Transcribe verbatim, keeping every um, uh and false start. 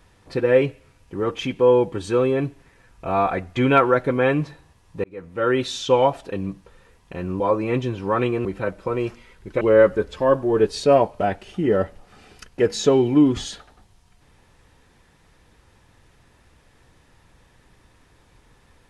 today. The real cheapo Brazilian. Uh, I do not recommend. They get very soft, and and while the engine's running, and we've had plenty, we've had where the tar board itself back here gets so loose.